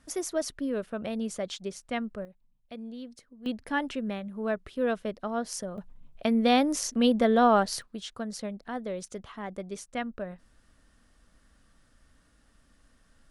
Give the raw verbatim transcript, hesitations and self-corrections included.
Moses was pure from any such distemper, and lived with countrymen who were pure of it also, and thence made the laws which concerned others that had the distemper.